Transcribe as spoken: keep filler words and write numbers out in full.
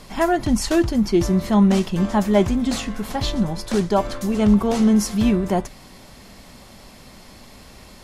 Inherent uncertainties in filmmaking have led industry professionals to adopt William Goldman's view that